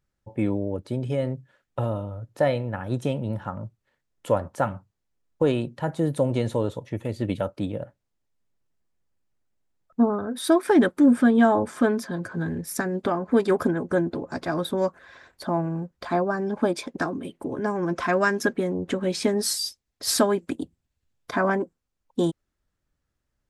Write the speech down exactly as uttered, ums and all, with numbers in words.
比如我今天呃在哪一间银行转账，会它就是中间收的手续费是比较低的。嗯，收费的部分要分成可能三段，或有可能有更多啊。假如说从台湾汇钱到美国，那我们台湾这边就会先收收一笔台湾。